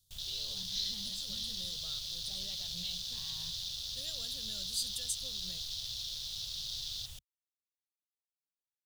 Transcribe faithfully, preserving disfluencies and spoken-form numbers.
是完全没有吧？我在意在干咩啊？应该完全没有，就是 dress code 没。